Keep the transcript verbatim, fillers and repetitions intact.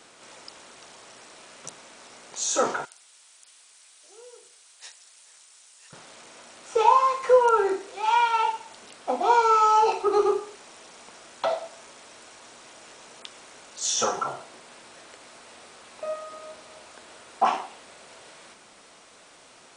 Circle. Circle. Circle.